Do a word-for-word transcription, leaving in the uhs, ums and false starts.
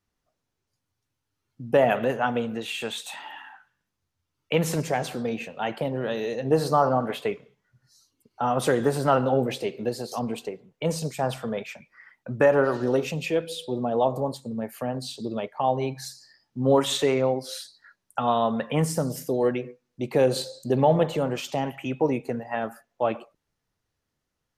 Bam. I mean, this just instant transformation. I can't, and this is not an understatement. I'm uh, sorry, this is not an overstatement. This is understatement. Instant transformation. Better relationships with my loved ones, with my friends, with my colleagues, more sales, um, instant authority. Because the moment you understand people, you can have like